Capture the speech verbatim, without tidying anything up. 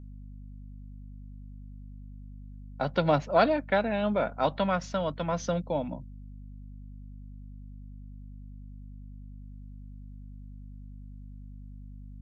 Automação. Olha, caramba. Automação, automação como?